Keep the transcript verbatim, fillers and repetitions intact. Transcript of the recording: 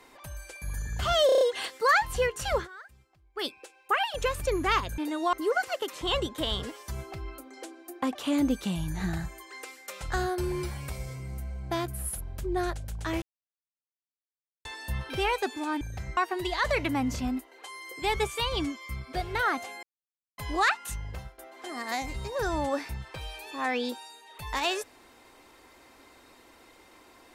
Hey, Blonde's here too, huh? Wait, why are you dressed in red? You look like a candy cane. A candy cane, huh? Um, that's not our... They're the blonde are from the other dimension. They're the same, but not. What? Uh, ew. Sorry. I...